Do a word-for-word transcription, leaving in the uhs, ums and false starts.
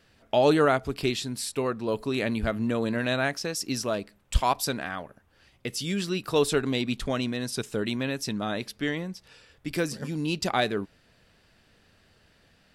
all your applications stored locally and you have no internet access is like tops an hour. It's usually closer to maybe twenty minutes to thirty minutes in my experience, because you need to either